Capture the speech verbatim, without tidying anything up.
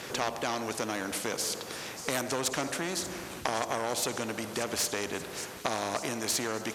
top down with an iron fist. And those countries uh, are also going to be devastated uh, in this era.